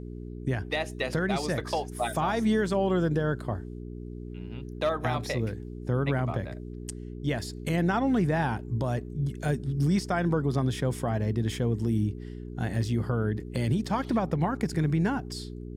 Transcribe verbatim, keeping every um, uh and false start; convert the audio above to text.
Yeah. That's, that's thirty-six. That was the Colts. Five house. years older than Derek Carr. Mm-hmm. Third round Absolutely. pick. Third Think round pick. That. Yes. And not only that, but uh, Lee Steinberg was on the show Friday. I did a show with Lee, uh, as you heard, and he talked about the market's going to be nuts.